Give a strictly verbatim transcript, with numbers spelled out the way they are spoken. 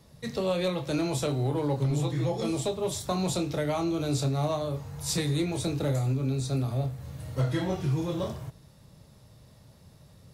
Y todavía lo tenemos seguro. Lo que, nosotros, lo que nosotros estamos entregando en Ensenada, seguimos entregando en Ensenada. ¿A qué multijugos no?